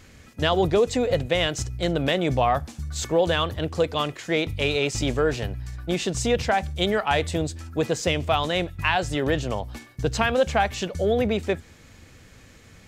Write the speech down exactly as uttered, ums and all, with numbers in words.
Now we'll go to Advanced in the menu bar, scroll down and click on Create A A C Version. You should see a track in your iTunes with the same file name as the original. The time of the track should only be fifty